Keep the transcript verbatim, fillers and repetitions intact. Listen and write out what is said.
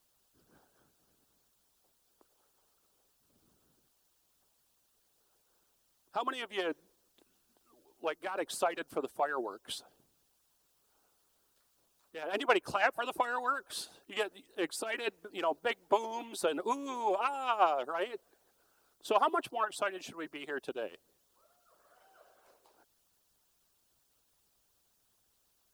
How many of you like got excited for the fireworks? Yeah, anybody clap for the fireworks? You get excited, you know, big booms and ooh, ah, right? So how much more excited should we be here today?